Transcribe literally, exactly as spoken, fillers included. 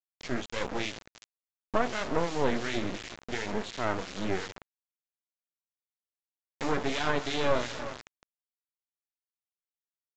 scriptures that we might not normally read during this time of the year. And with the idea